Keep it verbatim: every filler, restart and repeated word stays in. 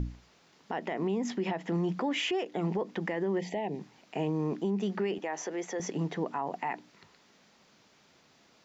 But that means we have to negotiate and work together with them and integrate their services into our app.